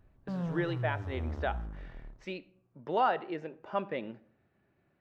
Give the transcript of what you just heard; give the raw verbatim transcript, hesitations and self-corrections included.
This is really fascinating stuff. See, blood isn't pumping